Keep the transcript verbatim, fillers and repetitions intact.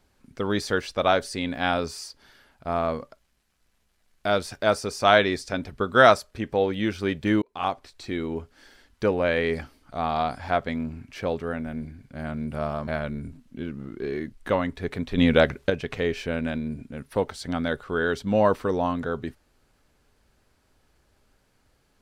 the research that I've seen, as uh, as as societies tend to progress, people usually do opt to delay uh, having children and and um, and going to continued ed- education and, and focusing on their careers more for longer. Before